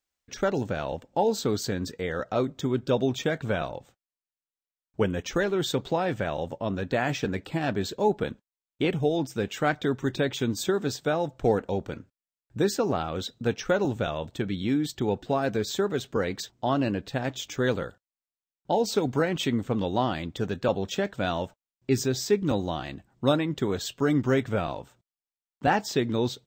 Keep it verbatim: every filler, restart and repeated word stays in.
treadle valve also sends air out to a double check valve. When the trailer supply valve on the dash in the cab is open, it holds the tractor protection service valve port open. This allows the treadle valve to be used to apply the service brakes on an attached trailer. Also branching from the line to the double check valve is a signal line running to a spring brake valve. That signals